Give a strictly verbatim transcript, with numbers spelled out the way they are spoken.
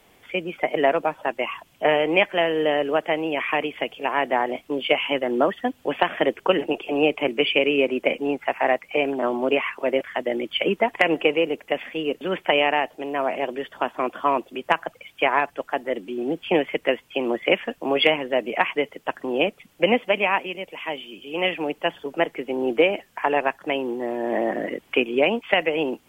السادسة إلا ربع صباحا. الناقلة الوطنية حريصة كالعادة على إنجاح هذا الموسم، وسخرت كل إمكانياتها البشرية لتأمين سفرات آمنة ومريحة وذات خدمات جيدة. تم كذلك تسخير زوج طيارات من نوع إيربوس ثلاثمائة وثلاثين بطاقة استيعاب تقدر ب مئتين وستة وستين مسافر ومجهزة بأحدث التقنيات. بالنسبة لعائلات الحاجيج ينجموا يتصلوا بمركز النداء على الرقمين التاليين سبعين